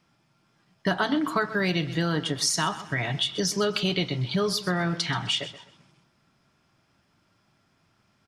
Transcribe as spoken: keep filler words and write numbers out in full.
The unincorporated village of South Branch is located in Hillsborough Township.